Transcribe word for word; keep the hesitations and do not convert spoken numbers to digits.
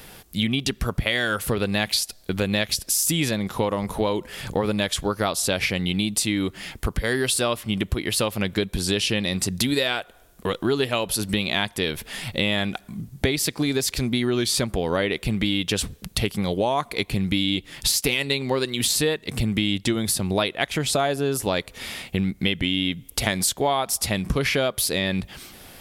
you need to prepare for the next the next season, quote unquote, or the next workout session. You need to prepare yourself. You need to put yourself in a good position. And to do that, what really helps is being active. And basically this can be really simple, right? It can be just taking a walk. It can be standing more than you sit. It can be doing some light exercises like in maybe ten squats, ten push-ups, and